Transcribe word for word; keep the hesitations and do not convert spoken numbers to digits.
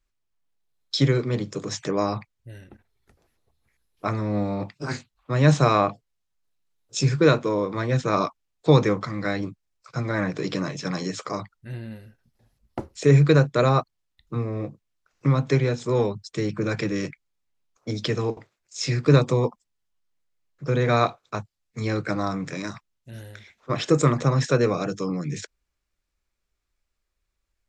着るメリットとしては、うん。あのー毎朝、私服だと毎朝コーデを考え、考えないといけないじゃないですか。うん。制服だったら、もう、決まってるやつを着ていくだけでいいけど、私服だと、どれがあ似合うかな、みたいな。うん。まあ、一つの楽しさではあると思うんです。